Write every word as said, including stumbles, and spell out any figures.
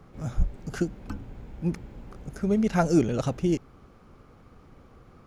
คือคือไม่มีทางอื่นเลยเหรอครับพี่